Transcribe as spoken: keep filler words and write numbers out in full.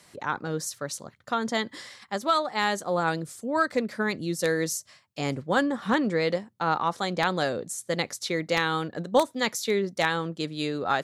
Atmos for select content, as well as allowing four concurrent users and one hundred uh, offline downloads. The next tier down, both next tiers down give you uh,